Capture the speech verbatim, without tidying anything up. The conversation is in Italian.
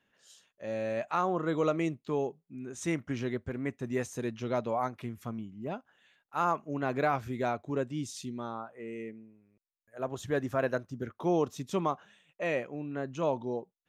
Ehm, ha un regolamento, mhmm, semplice che permette di essere giocato anche in famiglia, ha una grafica curatissima, ehm, e la possibilità di fare tanti percorsi, insomma è un gioco